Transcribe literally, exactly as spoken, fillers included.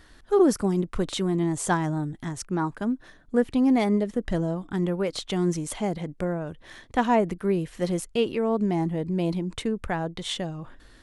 "Who is going to put you in an asylum?" asked Malcolm, lifting an end of the pillow under which Jonesy's head had burrowed, to hide the grief that his eight-year-old manhood made him too proud to show.